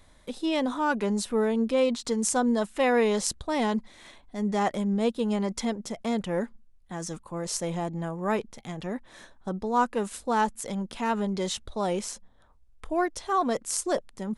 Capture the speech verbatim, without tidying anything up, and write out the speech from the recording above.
he and Hoggins were engaged in some nefarious plan, and that in making an attempt to enter, as of course they had no right to enter, a block of flats in Cavendish Place, poor Talmot slipped and